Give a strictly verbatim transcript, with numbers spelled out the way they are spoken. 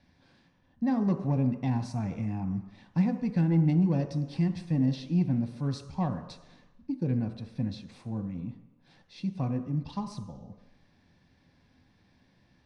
Now look what an ass I am. I have begun a minuet and can't finish even the first part. Be good enough to finish it for me. She thought it impossible.